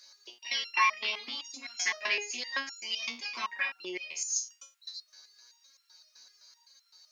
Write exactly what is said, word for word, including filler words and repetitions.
El arrianismo desapareció en Occidente con rapidez.